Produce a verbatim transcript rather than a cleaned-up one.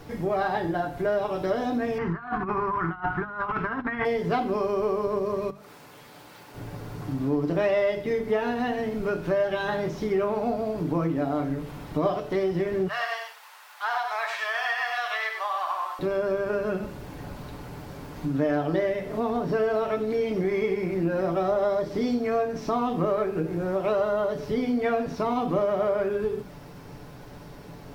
Voilà la fleur de mes amours, la fleur de mes amours. Voudrais-tu bien me faire un si long voyage, porter une lettre à ma chère aimante? Vers les onze heures minuit, le rossignol s'envole, le rossignol s'envole.